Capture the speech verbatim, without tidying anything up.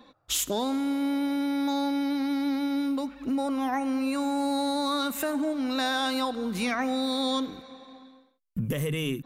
صم بكم عمي فهم لا يرجعون। बहरे